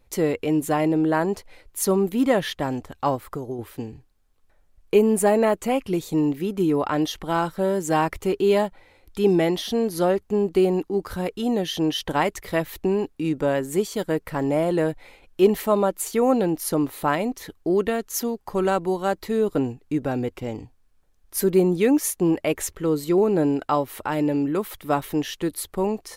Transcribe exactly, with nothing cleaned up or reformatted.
in seinem Land zum Widerstand aufgerufen. In seiner täglichen Videoansprache sagte er, die Menschen sollten den ukrainischen Streitkräften über sichere Kanäle Informationen zum Feind oder zu Kollaborateuren übermitteln. Zu den jüngsten Explosionen auf einem Luftwaffenstützpunkt